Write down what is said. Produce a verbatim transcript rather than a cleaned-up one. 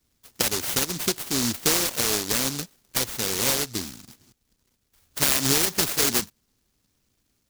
That is seven six three, four oh one, S O L B. Tom here with the stated